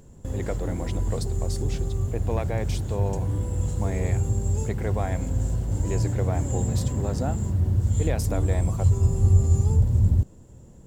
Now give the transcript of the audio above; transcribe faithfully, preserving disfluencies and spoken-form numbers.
или который можно просто послушать, предполагает, что мы прикрываем или закрываем полностью глаза, или оставляем их открытыми.